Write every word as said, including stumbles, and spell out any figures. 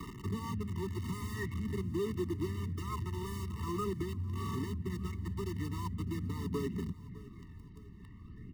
Problems with the car, keeping them glued to the ground, bouncing around a little bit, and that's just like the footage is off with your vibration.